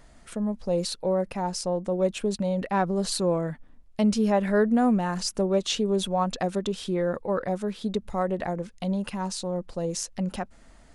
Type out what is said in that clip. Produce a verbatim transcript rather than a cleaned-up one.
From a place or a castle the which was named Abylasor, and he had heard no mass the which he was wont ever to hear, or ever he departed out of any castle or place, and kept